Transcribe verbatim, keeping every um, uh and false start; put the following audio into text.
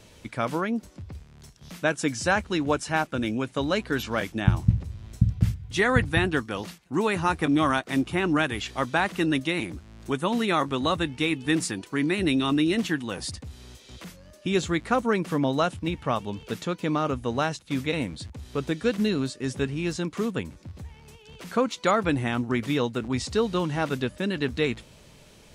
Recovering? That's exactly what's happening with the Lakers right now. Jared Vanderbilt, Rui Hachimura and Cam Reddish are back in the game, with only our beloved Gabe Vincent remaining on the injured list. He is recovering from a left knee problem that took him out of the last few games, but the good news is that he is improving. Coach Darvin Ham revealed that we still don't have a definitive date